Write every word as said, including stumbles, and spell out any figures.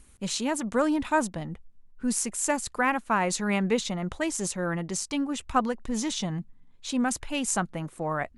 If she has a brilliant husband, whose success gratifies her ambition and places her in a distinguished public position, she must pay something for it.